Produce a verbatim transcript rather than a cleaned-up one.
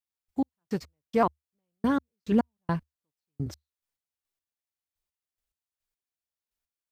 Hoe is het met jou? Mijn naam is Laura. Tot ziens.